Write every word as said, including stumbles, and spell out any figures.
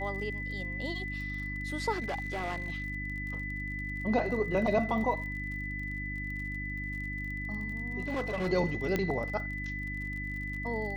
trampolin ini susah gak jalannya? Enggak, itu jalannya gampang kok. Oh. Itu gak terlalu jauh juga dari Bogor, tak? Oh,